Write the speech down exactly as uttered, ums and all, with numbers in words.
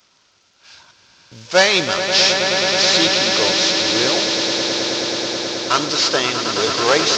Very much seeking God's will, understanding the grace